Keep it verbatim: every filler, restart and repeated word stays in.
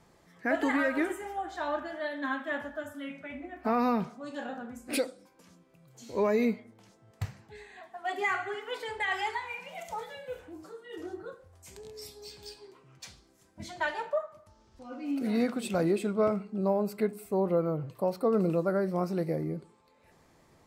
है तू भी है क्या? वो शावर कर नहा के आता था स्लेट पेंट में। हाँ हाँ वही कर रहा था अभी। ओ भाई बढ़िया, आपको भी पसंद आ गया ना? मैं भी पसंद आ गया आपको? और भी तो ये कुछ लाइए Shilpa, non skid floor runner, Costco में मिल रहा था गाइस, वहाँ से लेके आई है।